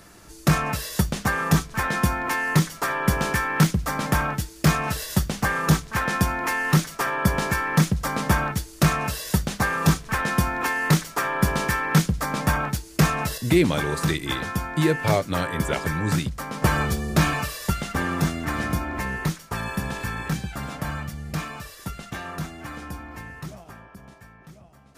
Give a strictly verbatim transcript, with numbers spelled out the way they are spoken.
gehmallos punkt de, Ihr Partner in Sachen Musik.